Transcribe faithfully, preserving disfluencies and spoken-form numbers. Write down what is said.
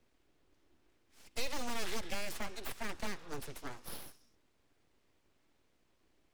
Even when I had days where I did fuck out once or twice.